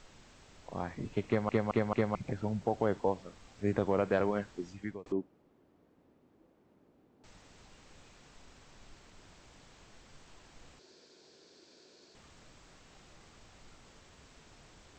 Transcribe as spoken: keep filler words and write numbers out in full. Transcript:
Ay, ¿qué, qué, más, qué, más, qué, más, qué, más, que son un poco de cosas. No sé si te acuerdas de algo en específico tú.